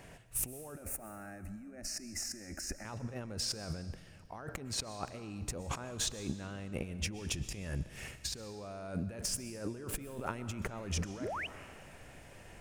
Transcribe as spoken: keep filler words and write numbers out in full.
Florida five, U S C six, Alabama seven, Arkansas eight, Ohio State nine, and Georgia ten. So uh, that's the uh, Learfield I M G College Direct.